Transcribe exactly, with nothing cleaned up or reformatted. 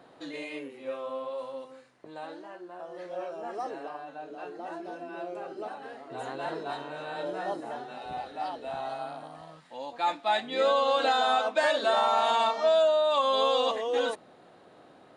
Livio. La la la la la la la la la la la la. Oh campagnola bella, oh.